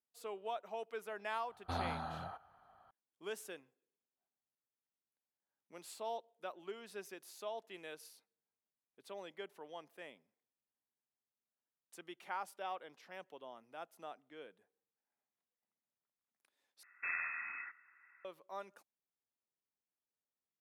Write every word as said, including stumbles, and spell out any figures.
So what hope is there now to change? Listen, when salt that loses its saltiness, it's only good for one thing. To be cast out and trampled on. That's not good. Of unclean